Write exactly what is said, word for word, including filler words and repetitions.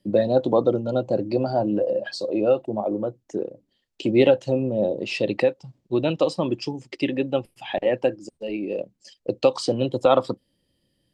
البيانات وبقدر ان انا اترجمها لاحصائيات ومعلومات كبيره تهم الشركات. وده انت اصلا بتشوفه كتير جدا في حياتك، زي الطقس، ان انت تعرف